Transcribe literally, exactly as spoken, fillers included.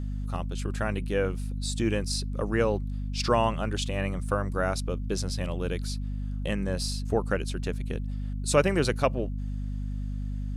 Compass. We're trying to give students a real strong understanding and firm grasp of business analytics in this four-credit certificate. So I think there's a couple